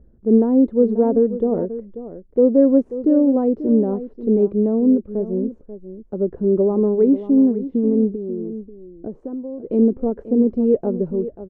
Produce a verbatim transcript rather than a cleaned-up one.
The night was rather dark, though there was still light enough to make known the presence of a conglomeration of human beings assembled in the proximity of the hotel.